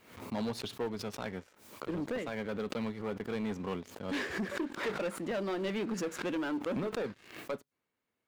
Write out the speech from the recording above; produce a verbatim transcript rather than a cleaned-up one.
Mamos išsprau visą sakėt. Rimtai? Sakė, kad rytoj mokykloje tikrai neįs brolis. Tai, tai prasidėjo nuo nevykusių eksperimentų. Nu taip, pats